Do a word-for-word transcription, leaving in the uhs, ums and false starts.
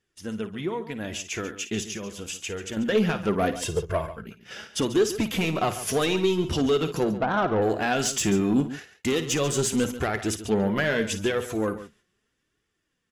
then the reorganized church is Joseph's church, and they have the rights to the property. So this became a flaming political battle as to, did Joseph Smith practice plural marriage? Therefore,